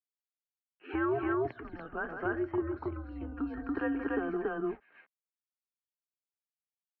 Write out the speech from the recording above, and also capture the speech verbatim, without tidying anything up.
Es una base de conocimiento centralizado